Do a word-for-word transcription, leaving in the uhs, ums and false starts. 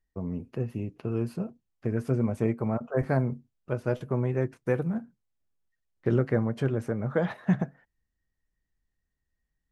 Gomitas y todo eso, te gastas demasiado y como no te dejan pasar comida externa, que es lo que a muchos les enoja.